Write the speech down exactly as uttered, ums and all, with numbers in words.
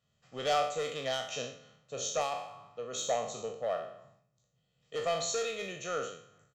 without taking action to stop the responsible party. If I'm sitting in New Jersey